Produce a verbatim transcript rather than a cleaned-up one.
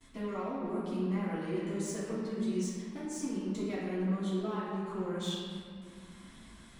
They were all working merrily at their several duties and singing together in the most lively chorus.